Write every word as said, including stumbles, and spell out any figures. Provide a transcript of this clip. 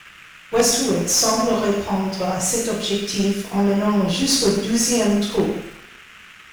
Westwood semble répondre à cet objectif en menant jusqu'au douzième trou.